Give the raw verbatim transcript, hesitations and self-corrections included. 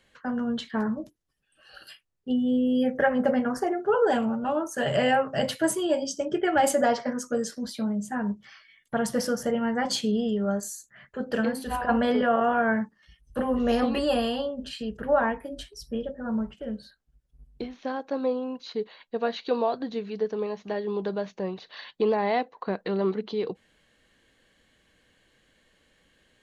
ficar andando de carro. E pra mim também não seria um problema. Nossa, é, é tipo assim, a gente tem que ter mais cidade que essas coisas funcionem, sabe? Para as pessoas serem mais ativas, para o trânsito ficar Exato. melhor, para o meio Sim, ambiente, para o ar que a gente respira, pelo amor de Deus. exatamente. Eu acho que o modo de vida também na cidade muda bastante. E na época, eu lembro que o